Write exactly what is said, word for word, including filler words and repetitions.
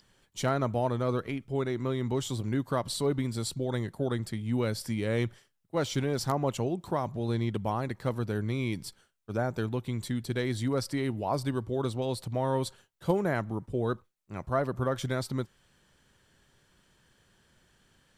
China bought another eight point eight million bushels of new crop soybeans this morning, according to U S D A. The question is, how much old crop will they need to buy to cover their needs? For that, they're looking to today's U S D A W A S D report as well as tomorrow's CONAB report. Now, private production estimates